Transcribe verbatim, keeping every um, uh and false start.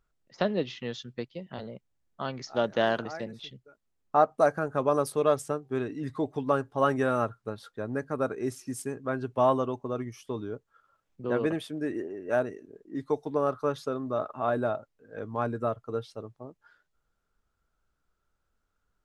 Sen ne düşünüyorsun peki? Hani hangisi daha Aynen, değerli aynı senin için? şekilde. Hatta kanka bana sorarsan böyle ilkokuldan falan gelen arkadaşlık. Yani ne kadar eskisi bence bağları o kadar güçlü oluyor. Ya Doğru. benim şimdi e, yani ilkokuldan arkadaşlarım da hala e, mahallede arkadaşlarım falan.